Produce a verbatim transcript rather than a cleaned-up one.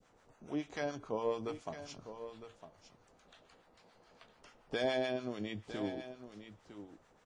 we can call the function. Then we need to